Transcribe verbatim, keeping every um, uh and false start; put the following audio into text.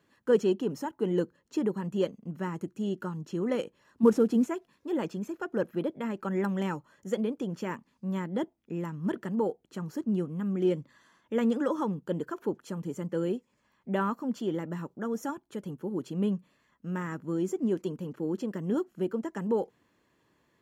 Cơ chế kiểm soát quyền lực chưa được hoàn thiện và thực thi còn chiếu lệ. Một số chính sách, nhất là chính sách pháp luật về đất đai còn lỏng lẻo, dẫn đến tình trạng nhà đất làm mất cán bộ trong suốt nhiều năm liền, là những lỗ hổng cần được khắc phục trong thời gian tới. Đó không chỉ là bài học đau xót cho thành phố Hồ Chí Minh, mà với rất nhiều tỉnh thành phố trên cả nước về công tác cán bộ.